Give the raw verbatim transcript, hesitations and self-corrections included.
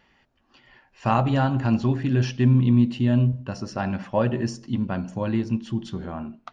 Fabian kann so viele Stimmen imitieren, dass es eine Freude ist, ihm beim Vorlesen zuzuhören.